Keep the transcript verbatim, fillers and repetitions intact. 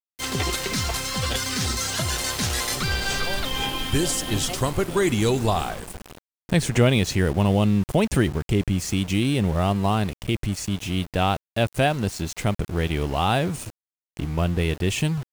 This is Trumpet Radio Live. Thanks for joining us here at one oh one point three. We're K P C G, and we're online at k p c g dot f m. This is Trumpet Radio Live, the Monday edition.